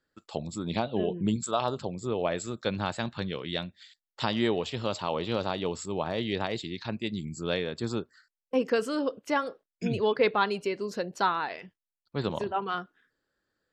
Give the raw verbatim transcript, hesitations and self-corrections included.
同志，你看我明知道他是同志，我还是跟他像朋友一样，他约我去喝茶，我也去喝茶，有时我还约他一起去看电影之类的，就是，哎，可是这样你我可以把你解读成渣哎、欸，为什么？知道吗？